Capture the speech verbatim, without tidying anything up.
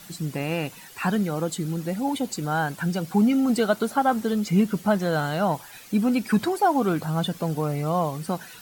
신데 다른 여러 질문도 해오셨지만 당장 본인 문제가 또 사람들은 제일 급하잖아요. 이분이 교통사고를 당하셨던 거예요. 그래서